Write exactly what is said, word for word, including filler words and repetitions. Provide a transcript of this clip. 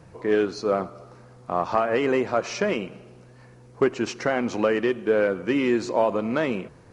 is uh, uh, Ha'eli Hashem, which is translated, uh, these are the names.